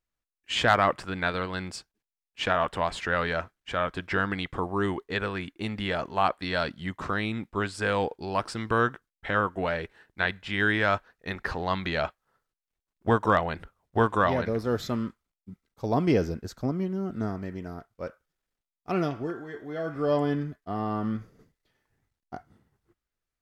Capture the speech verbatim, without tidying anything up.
shout out to the Netherlands, shout out to Australia, shout out to Germany, Peru, Italy, India, Latvia, Ukraine, Brazil, Luxembourg, Paraguay, Nigeria, and Colombia. We're growing. We're growing. Yeah, those are some. Colombia isn't. Is Colombia new? No, maybe not. But I don't know. We're we we are growing. Um,